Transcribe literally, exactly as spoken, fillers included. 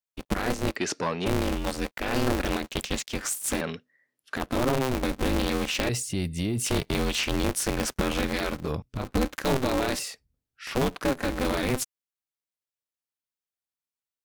и праздник исполнения музыкально-драматических сцен, в котором бы приняли участие дети и ученицы госпожи Верду. Попытка удалась. Шутка, как говорится,